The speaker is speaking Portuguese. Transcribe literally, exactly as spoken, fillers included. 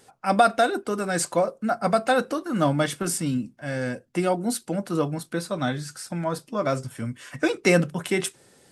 A batalha toda na escola. na- A batalha toda não, mas, tipo assim, é, tem alguns pontos, alguns personagens que são mal explorados no filme. Eu entendo, porque, tipo,